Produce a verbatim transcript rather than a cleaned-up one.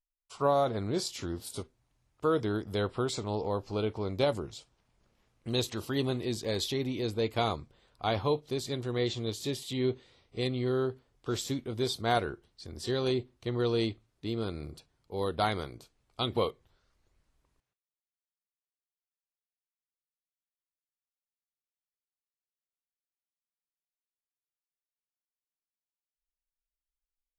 fraud, and mistruths to further their personal or political endeavors. Mister Freeland is as shady as they come. I hope this information assists you in your pursuit of this matter. Sincerely, Kimberly Diamond, or Diamond, unquote.